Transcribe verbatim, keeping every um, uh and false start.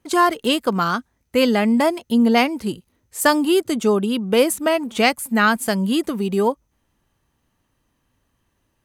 હજાર એકમાં, તે લંડન, ઇંગ્લેન્ડથી સંગીત જોડી બેસમેન્ટ જેક્સના સંગીત વીડિયો